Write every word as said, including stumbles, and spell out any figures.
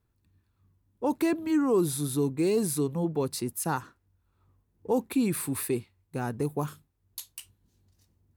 Oke mmiri ozuzo ga-ezo n'ụbọchị taa, oke ifufe ga-adịkwa.